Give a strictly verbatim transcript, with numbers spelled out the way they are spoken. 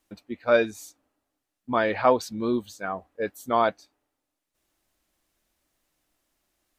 because my house moves now. It's not